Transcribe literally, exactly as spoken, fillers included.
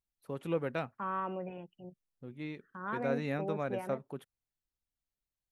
सोच लो बेटा, हाँ मुझे यकीन। क्योंकि हाँ मैंने पिताजी हैं सोच तुम्हारे, लिया मैं। सब कुछ।